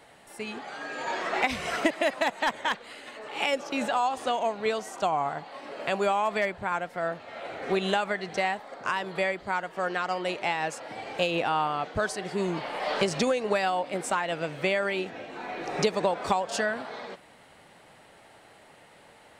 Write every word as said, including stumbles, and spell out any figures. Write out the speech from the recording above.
See? And she's also a real star, and we're all very proud of her. We love her to death. I'm very proud of her, not only as a uh, person who is doing well inside of a very difficult culture,